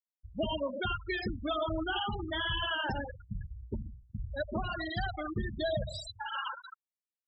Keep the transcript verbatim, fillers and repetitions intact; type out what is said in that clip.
Wanna rock and roll all night and party every day.